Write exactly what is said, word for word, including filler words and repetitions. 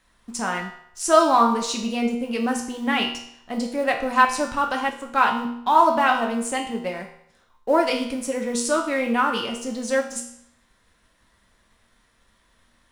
time, so long that she began to think it must be night, and to fear that perhaps her papa had forgotten all about having sent her there, or that he considered her so very naughty as to deserve to